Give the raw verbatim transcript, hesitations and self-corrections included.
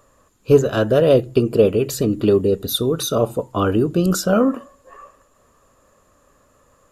His other acting credits include episodes of Are You Being Served?